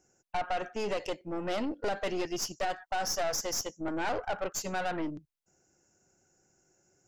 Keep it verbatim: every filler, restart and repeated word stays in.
A partir d'aquest moment, la periodicitat passa a ser setmanal aproximadament.